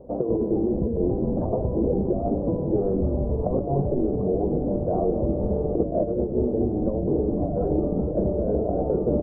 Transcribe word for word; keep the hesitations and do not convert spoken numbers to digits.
So within your day, how to adjust your, I would not say your goals and your values to everything that you know is very essential as a person.